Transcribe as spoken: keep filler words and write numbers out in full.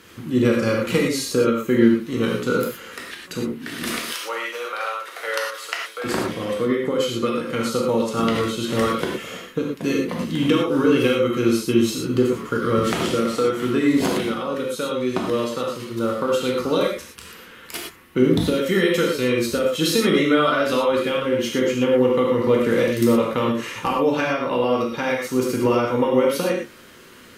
you'd have to have a case to figure, you know, to to weigh them out, compare them, so it's basically possible. I get questions about that kind of stuff all the time. It's just kind of like, it, you don't really know because there's different print runs and stuff. So for these, you know, I'll end up selling these as well. It's not something that I personally collect. Boom. So if you're interested in this stuff, just send me an email, as always, down there in the description, number one Pokemon collector at gmail dot com. I will have a lot of the packs listed live on my website.